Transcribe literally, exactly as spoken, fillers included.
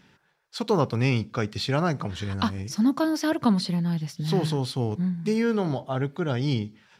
外だと年いっかいって知らないかもしれなあ、い。その可能性あるかもしれないですそうね。そうそう。うってん。いうのもあるくらい、